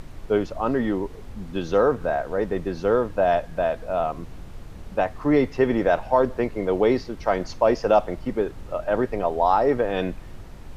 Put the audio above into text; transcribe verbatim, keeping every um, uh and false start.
those under you deserve that, right? They deserve that that um, that creativity, that hard thinking, the ways to try and spice it up and keep it uh, everything alive. And